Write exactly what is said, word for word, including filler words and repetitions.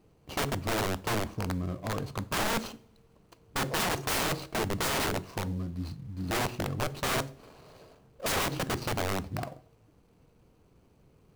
So draw Tony from uh, R S Components. And all the files can be downloaded from uh, the Design Share website, uh, which you can see the link now.